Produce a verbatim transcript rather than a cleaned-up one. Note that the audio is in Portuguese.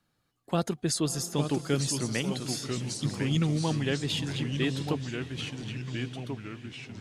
Quatro pessoas estão Quatro tocando pessoas instrumentos, estão tocando incluindo uma mulher vestida de preto.